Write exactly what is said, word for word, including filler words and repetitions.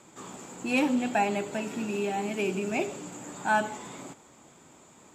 ये हमने पाइनएप्पल की लिया है रेडीमेड। आप